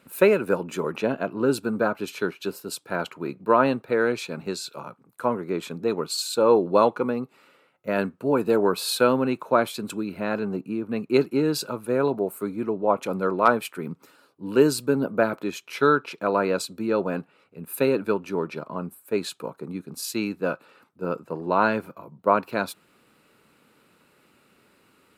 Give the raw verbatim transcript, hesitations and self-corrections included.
Fayetteville, Georgia, at Lisbon Baptist Church just this past week. Brian Parrish and his uh, congregation, they were so welcoming. And boy, there were so many questions we had in the evening. It is available for you to watch on their live stream. Lisbon Baptist Church, L I S B O N, in Fayetteville, Georgia, on Facebook. And you can see the, the, the live uh, broadcast.